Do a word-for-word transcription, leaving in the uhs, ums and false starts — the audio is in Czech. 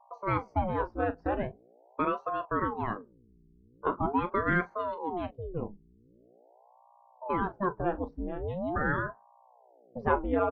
Slyšel své dcery, které se mi poroděl. A pamatuje si jim jakýho. Já se na tvé usměrnění má. Zabíjela